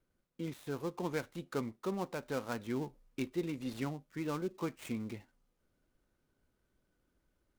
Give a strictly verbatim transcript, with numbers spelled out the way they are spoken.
Il se reconvertit comme commentateur radio et télévision puis dans le coaching.